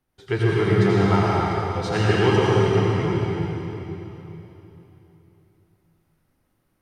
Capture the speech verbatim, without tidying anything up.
Després organitza una mà, passant llavors a la